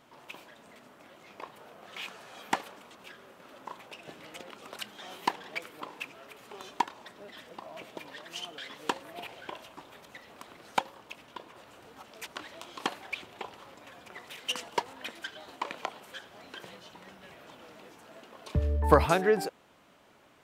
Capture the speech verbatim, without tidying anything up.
For hundreds